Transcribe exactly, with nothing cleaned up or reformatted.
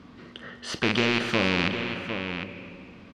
Spaghetti phone.